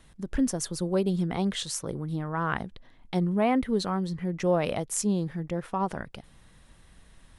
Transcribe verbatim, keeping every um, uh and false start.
The princess was awaiting him anxiously when he arrived, and ran to his arms in her joy at seeing her dear father again.